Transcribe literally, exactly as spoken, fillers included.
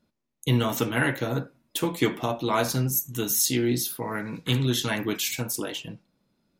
In North America, Tokyopop licensed the series for an English-language translation.